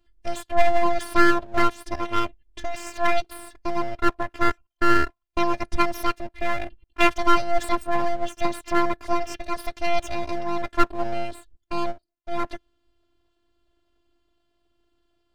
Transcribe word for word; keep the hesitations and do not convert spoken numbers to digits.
This northerly southwest had two strikes and an uppercut uh, in like a ten second period. After that, U S F really was just trying to clinch against the cage and, and land a couple of knees. And, you know,